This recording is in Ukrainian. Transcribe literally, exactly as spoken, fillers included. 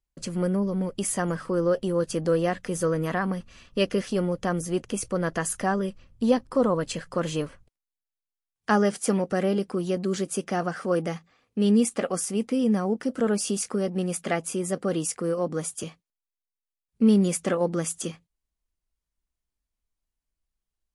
в минулому і саме хуйло і оті доярки з оленярами, яких йому там звідкись понатаскали, як короvaчих коржів. Але в цьому переліку є дуже цікава хвойда – міністр освіти і науки проросійської адміністрації Запорізької області. Міністр області.